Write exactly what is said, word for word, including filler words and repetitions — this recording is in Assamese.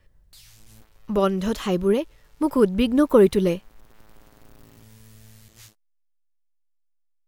বন্ধ ঠাইবোৰে মোক উদ্বিগ্ন কৰি তোলে।